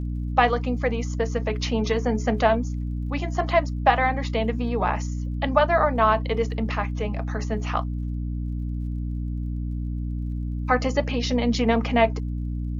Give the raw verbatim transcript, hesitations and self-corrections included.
By looking for these specific changes and symptoms, we can sometimes better understand a V U S and whether or not it is impacting a person's health. Participation in Genome Connect